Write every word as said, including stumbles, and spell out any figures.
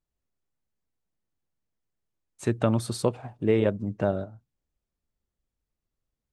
ستة ونص الصبح ليه يا ابني انت؟